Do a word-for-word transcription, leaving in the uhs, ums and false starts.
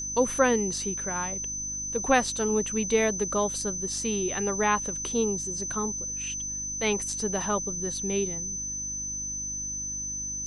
"O friends," he cried, "the quest on which we dared the gulfs of the sea and the wrath of kings is accomplished, thanks to the help of this maiden."